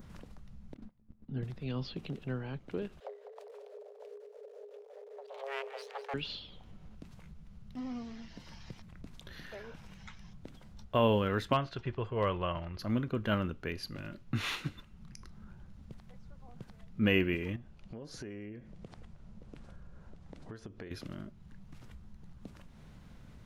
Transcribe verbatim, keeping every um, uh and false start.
Is there anything else we can interact with? Oh, it responds to people who are alone. So I'm gonna go down in the basement. Maybe. We'll see. Where's the basement?